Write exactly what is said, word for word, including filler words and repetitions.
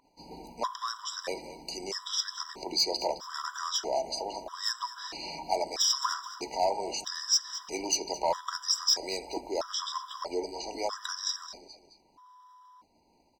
quinientos policías para ciudadanos. Estamos a la medida de cada uno de ustedes, el uso de tecnología, el distanciamiento, cuidado de los mayores, no se olviden.